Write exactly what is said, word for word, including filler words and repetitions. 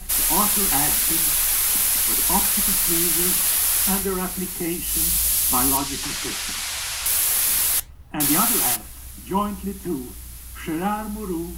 author action with optical tweezers and their application, biological systems. And the other half, jointly to Gerard Mourou